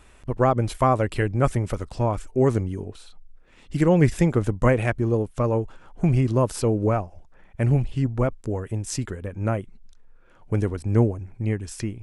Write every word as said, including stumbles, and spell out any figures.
But Robin's father cared nothing for the cloth or the mules. He could only think of the bright, happy little fellow whom he loved so well, and whom he wept for in secret at night, when there was no one near to see.